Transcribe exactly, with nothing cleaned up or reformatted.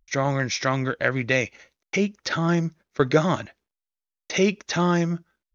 stronger and stronger every day. Take time for God. Take time